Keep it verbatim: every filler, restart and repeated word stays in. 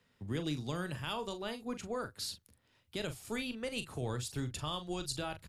Really learn how the language works. Get a free mini course through tom woods dot